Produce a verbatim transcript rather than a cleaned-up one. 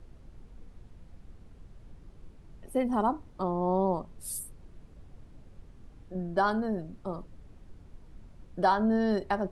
센 사람? 어, 나는, 어, 나는 약간